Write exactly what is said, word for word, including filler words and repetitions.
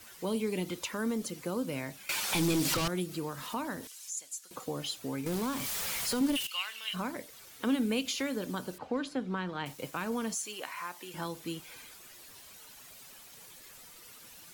Well, you're going to determine to go there, and then guarding your heart sets the course for your life. So I'm going to guard my heart. I'm going to make sure that my, the course of my life, if I want to see a happy, healthy,